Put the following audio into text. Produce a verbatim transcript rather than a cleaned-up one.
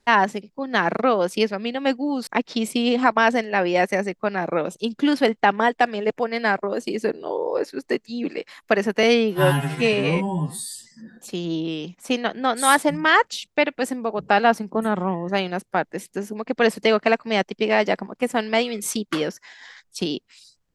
hacen con arroz y eso a mí no me gusta. Aquí sí jamás en la vida se hace con arroz. Incluso el tamal también le ponen arroz y eso no, eso es terrible. Por eso te digo que Arroz. sí, sí, no, no, no hacen match, pero pues en Bogotá lo hacen con arroz, hay unas partes. Entonces como que por eso te digo que la comida típica de allá como que son medio insípidos. Sí.